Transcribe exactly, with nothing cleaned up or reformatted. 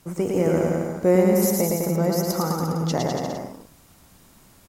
Of the era, Burns spent the most time in jail.